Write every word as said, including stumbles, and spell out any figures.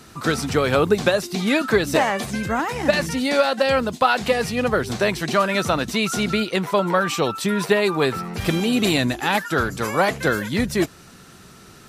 Chris and Joy Hoadley. Best to you, Chris. Best to Brian. Best to you out there in the podcast universe. And thanks for joining us on the T C B Infomercial Tuesday with comedian, actor, director, YouTube